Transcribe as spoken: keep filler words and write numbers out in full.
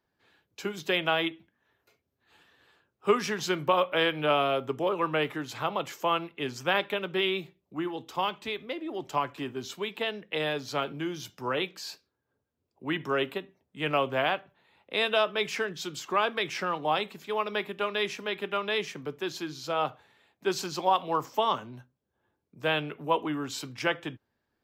Tuesday night, Hoosiers and, and uh, the Boilermakers. How much fun is that going to be? We will talk to you. Maybe we'll talk to you this weekend as uh, news breaks. We break it. You know that. And uh, make sure and subscribe. Make sure and like. If you want to make a donation, make a donation. But this is, uh, this is a lot more fun than what we were subjected to.